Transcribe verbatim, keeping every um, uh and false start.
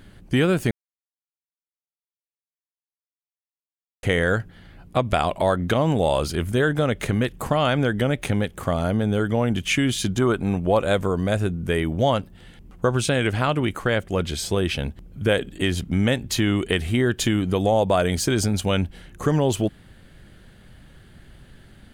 The other thing care about our gun laws. If they're going to commit crime, they're going to commit crime, and they're going to choose to do it in whatever method they want. Representative, how do we craft legislation that is meant to adhere to the law-abiding citizens when criminals will